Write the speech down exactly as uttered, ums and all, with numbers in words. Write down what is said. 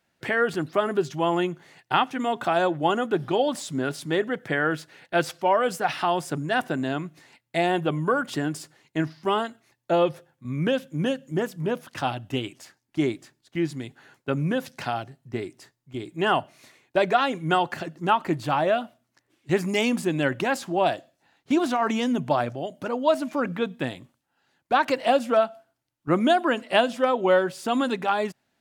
repairs in front of his dwelling. After Micaiah, one of the goldsmiths made repairs as far as the house of Nethanim, and the merchants in front of Mif, Mif, Mif, Mifkad gate, gate, excuse me, the Mifkad gate, gate. Now, that guy, Malch- Malchijah, his name's in there. Guess what? He was already in the Bible, but it wasn't for a good thing. Back at Ezra, remember in Ezra where some of the guys